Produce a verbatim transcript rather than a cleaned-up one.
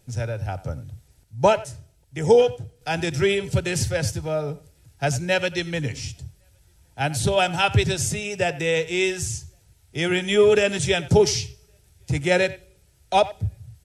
that had happened. But the hope and the dream for this festival has never diminished. And so I'm happy to see that there is a renewed energy and push to get it up